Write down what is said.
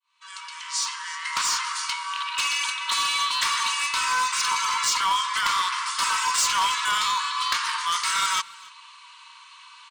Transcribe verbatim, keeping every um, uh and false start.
Strong now, strong now.